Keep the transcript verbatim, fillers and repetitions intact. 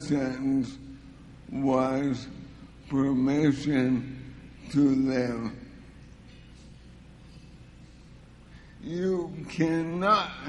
sentence was permission to live. You cannot